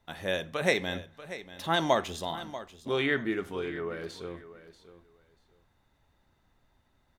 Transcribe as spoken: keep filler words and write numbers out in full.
ahead. But hey, man, but hey, man, time marches on. Time marches on. Well, you're beautiful either way, so.